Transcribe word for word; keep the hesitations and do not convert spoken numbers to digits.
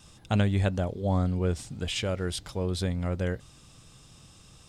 I know you had that one with the shutters closing. Are there